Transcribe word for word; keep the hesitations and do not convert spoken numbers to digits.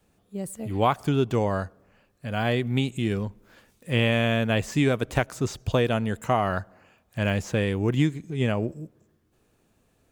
Yes, sir. You walk through the door, and I meet you, and I see you have a Texas plate on your car, and I say, "What do you, you know,